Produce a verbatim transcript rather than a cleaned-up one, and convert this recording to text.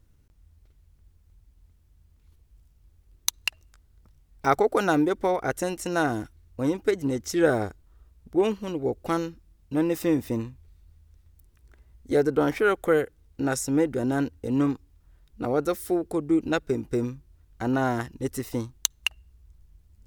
Akoko nam bepɔw atsentsen a onyimpa gyina ekyir a wohu no wɔ kwan no ne mfimfin. Wɔdze dɔnhwer kor na sema aduanan enum na wɔdze fow kodu n'apampam anaa n'etsifi.